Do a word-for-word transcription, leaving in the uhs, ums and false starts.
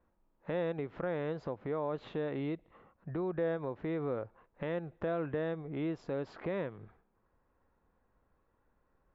And if friends of yours share it, do them a favor and tell them it's a scam.